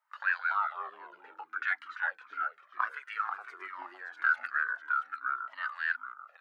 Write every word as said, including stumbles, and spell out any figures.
play a lot harder than people project he's going to. I think the offense of the offense is Desmond Ridder. Desmond Ridder. In Atlanta.